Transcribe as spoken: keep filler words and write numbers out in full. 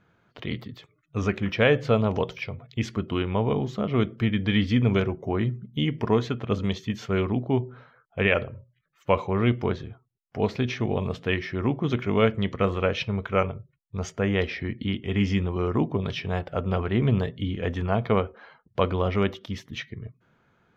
Третить. Заключается она вот в чем. Испытуемого усаживают перед резиновой рукой и просят разместить свою руку рядом, в похожей позе, после чего настоящую руку закрывают непрозрачным экраном. Настоящую и резиновую руку начинают одновременно и одинаково поглаживать кисточками.